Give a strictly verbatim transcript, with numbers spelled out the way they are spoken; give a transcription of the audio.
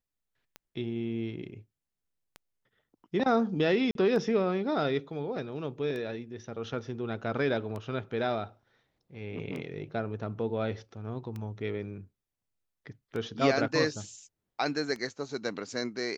Y, y nada, de ahí todavía sigo acá y es como, bueno, uno puede ahí desarrollar siendo una carrera como yo no esperaba Ujú. eh, dedicarme tampoco a esto, ¿no? Como que ven, que Y proyectaba otra cosa. antes, antes de que esto se te presente,